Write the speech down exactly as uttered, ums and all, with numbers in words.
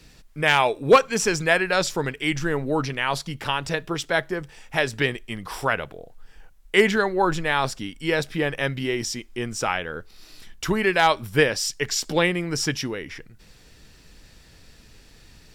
Now, what this has netted us from an Adrian Wojnarowski content perspective has been incredible. Adrian Wojnarowski, E S P N N B A insider, tweeted out this explaining the situation.